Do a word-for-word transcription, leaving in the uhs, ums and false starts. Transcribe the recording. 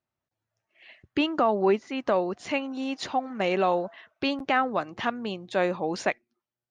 邊個會知道青衣涌尾路邊間雲吞麵最好食